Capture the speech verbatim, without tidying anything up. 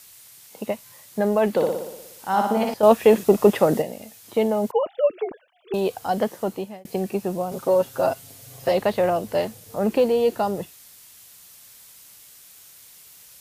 ठीक है। नंबर दो, आपने सॉफ्ट ड्रिंक्स बिल्कुल छोड़ देने हैं। जिन लोगों की आदत होती है, जिनकी ज़ुबान को उसका जायका चढ़ा होता है, उनके लिए ये काम